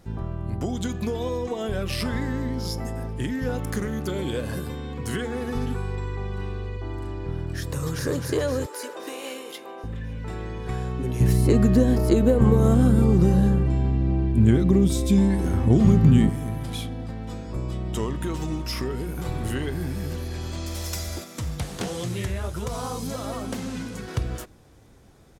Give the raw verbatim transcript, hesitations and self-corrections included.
Будет новая жизнь и открытая дверь. Что же делать теперь? Мне всегда тебя мало. Не грусти, улыбнись, только в лучшее верь. Помни о главном.